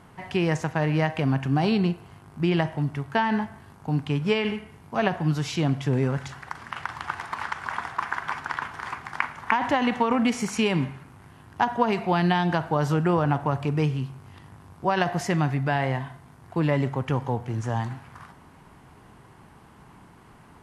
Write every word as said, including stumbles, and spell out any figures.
yake ya safari yake ya matumaini bila kumtukana, kumkejeli wala kumzushia mtu yoyote. Hata aliporudi C C M hakuwahi kuananga kuwazodoa na kuwakebehi wala kusema vibaya kule alikotoka upinzani.